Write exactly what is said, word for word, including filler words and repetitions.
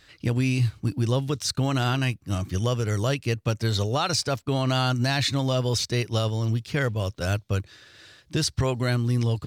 Yeah, we, we, we love what's going on. I don't know if you love it or like it, but there's a lot of stuff going on, national level, state level, and we care about that. But this program, Lean Local,